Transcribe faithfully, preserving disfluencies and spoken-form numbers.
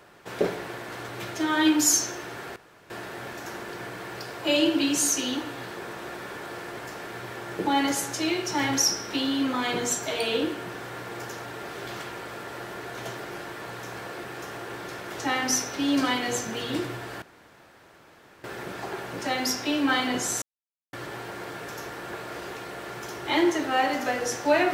times A B C minus two times B minus A times P minus B times P minus C and divided by the square